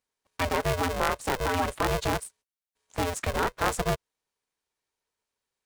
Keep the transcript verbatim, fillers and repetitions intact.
and everyone laughs at my unfunny jokes. Things could not possibly